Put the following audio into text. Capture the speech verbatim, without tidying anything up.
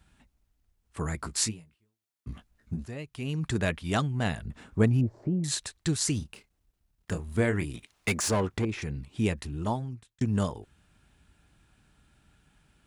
For I could see him. There came to that young man, when he ceased to seek, the very exaltation he had longed to know.